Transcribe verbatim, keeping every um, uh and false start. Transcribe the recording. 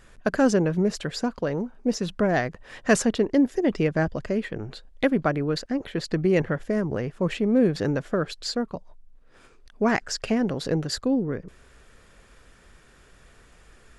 A cousin of Mister Suckling, Missus Bragg, has such an infinity of applications. Everybody was anxious to be in her family, for she moves in the first circle. Wax candles in the schoolroom.